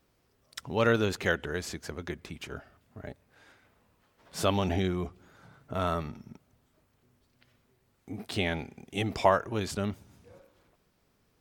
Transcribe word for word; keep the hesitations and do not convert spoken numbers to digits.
What are those characteristics of a good teacher, right? Someone who um, can impart wisdom,